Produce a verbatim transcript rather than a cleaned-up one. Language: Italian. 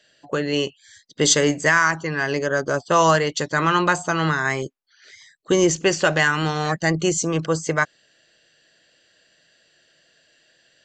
quelli specializzati nelle graduatorie, eccetera, ma non bastano mai. Quindi spesso abbiamo tantissimi posti